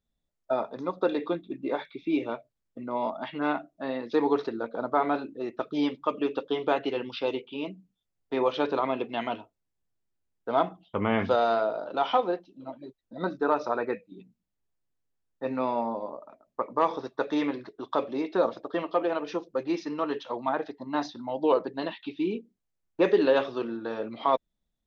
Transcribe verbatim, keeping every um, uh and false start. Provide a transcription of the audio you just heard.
آه، النقطة اللي كنت بدي أحكي فيها إنه إحنا آه، زي ما قلت لك أنا بعمل آه، تقييم قبلي وتقييم بعدي للمشاركين في ورشات العمل اللي بنعملها. تمام. تمام. فلاحظت إنه عملت دراسة على قدي يعني. إنه ب- باخذ التقييم الق- القبلي. تعرف التقييم القبلي أنا بشوف بقيس النولج أو معرفة الناس في الموضوع اللي بدنا نحكي فيه قبل لا ياخذوا ال- المحاضرة.